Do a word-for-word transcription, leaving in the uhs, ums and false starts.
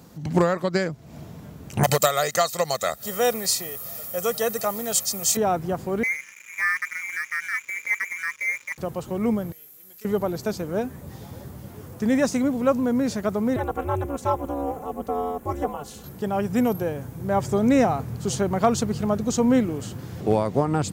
που προέρχονται από τα λαϊκά στρώματα. Η κυβέρνηση εδώ και έντεκα μήνες στην ουσία διαφορεί το απασχολούμενοι οι μικροί βιοπαλαιστές ΕΒΕ. Την ίδια στιγμή που βλέπουμε εμείς εκατομμύρια να περνάνε μπροστά από, το, από τα πόδια μας και να δίνονται με αυθονία στους μεγάλους επιχειρηματικούς ομίλους. Ο αγώνας